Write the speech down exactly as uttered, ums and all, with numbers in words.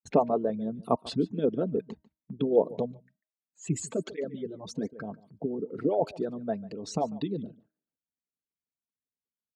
stanna längre än absolut nödvändigt, då de sista tre milen av sträckan går rakt genom mängder av sanddyner.